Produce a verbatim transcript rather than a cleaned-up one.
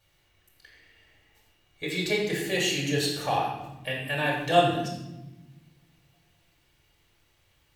If you take the fish you just caught, and, and I've done this,